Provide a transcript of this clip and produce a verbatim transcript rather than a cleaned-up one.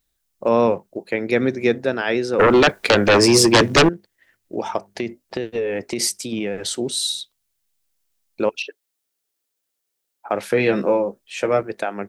اه وكان جامد جدا، عايز اقول لك كان لذيذ جدا. وحطيت آه، تيستي آه، صوص. لو ش- حرفيا اه الشبه بتاع